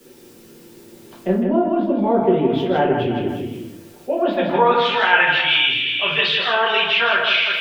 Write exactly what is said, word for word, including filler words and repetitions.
And what was the marketing strategy? What was the growth strategy of this early church?